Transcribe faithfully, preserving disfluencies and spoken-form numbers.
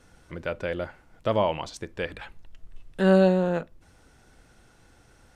mitä teillä tavanomaisesti tehdään? Öö,